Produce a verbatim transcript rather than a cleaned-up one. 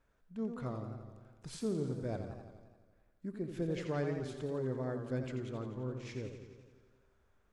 Do come, the sooner the better. You can finish writing the story of our adventures on board ship.